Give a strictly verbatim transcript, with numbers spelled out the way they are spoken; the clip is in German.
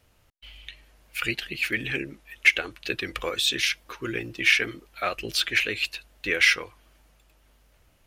Friedrich Wilhelm entstammte dem preußisch-kurländischen Adelsgeschlecht Derschau.